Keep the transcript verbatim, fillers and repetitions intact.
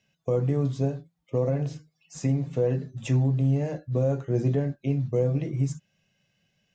Producer Lawrence Sinfeld Junior Berg resided in Beverly Hills.